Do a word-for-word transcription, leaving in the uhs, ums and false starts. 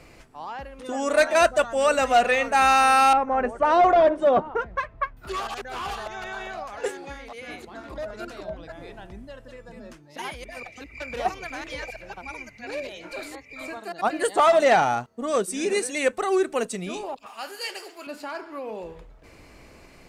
Surakaat போல வரேன்டா மோனே சாவுடா அன்சோ நான் இந்த இடத்துலயே தான் இருந்தேன் அஞ்சு சாவலையா bro seriously எப்பற உயிர் பழச்ச நீ அதுதான் எனக்கு புரியல சார் bro